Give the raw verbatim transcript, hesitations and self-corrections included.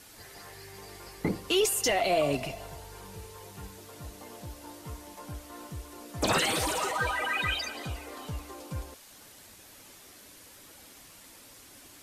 Easter egg.